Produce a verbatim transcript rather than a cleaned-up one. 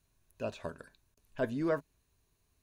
That's harder. Have you ever